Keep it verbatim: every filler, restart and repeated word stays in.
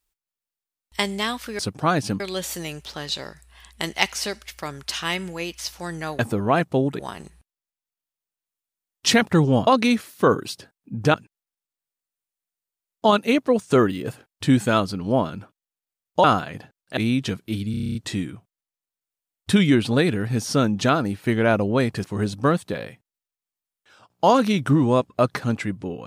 And now for your surprise him. listening pleasure, an excerpt from Time Waits for No One. At the ripe old one. Chapter one. August first. Done. On April thirtieth, two thousand one, died at the age of eighty-two. Two years later, his son Johnny figured out a way to for his birthday. Augie grew up a country boy.